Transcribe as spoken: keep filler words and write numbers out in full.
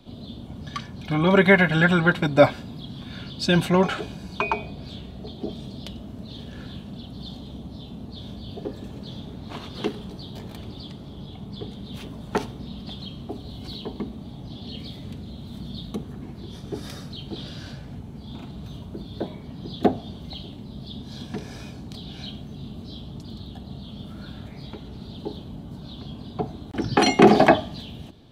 To lubricate it a little bit with the same fluid.